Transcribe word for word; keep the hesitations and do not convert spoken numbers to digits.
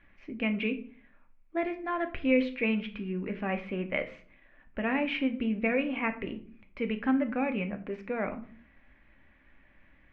said Genji. "Let it not appear strange to you if I say this, but I should be very happy to become the guardian of this girl."